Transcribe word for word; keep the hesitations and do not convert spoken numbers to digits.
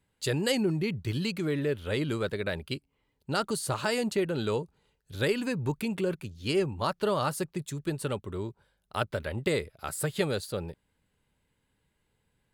చెన్నై నుండి ఢిల్లీకి వెళ్ళే రైలు వెతకడానికి నాకు సహాయం చేయడంలో రైల్వే బుకింగ్ క్లర్క్ ఏ మాత్రం ఆసక్తి చూపించనప్పుడు అతడంటే అసహ్యం వేస్తోంది.